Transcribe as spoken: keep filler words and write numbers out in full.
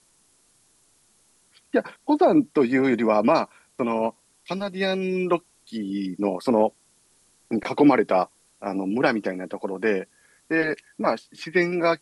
いや、登山というよりは、まあ、その、カナディアンロッキーの、その、囲まれた、あの、村みたいなところで、で、まあ、自然が